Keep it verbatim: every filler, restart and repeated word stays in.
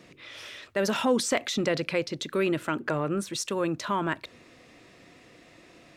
There was a whole section dedicated to greener front gardens, restoring tarmac